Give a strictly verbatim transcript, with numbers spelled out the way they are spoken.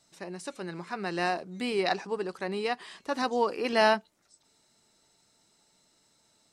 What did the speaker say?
فإن السفن المحملة بالحبوب الأوكرانية تذهب إلى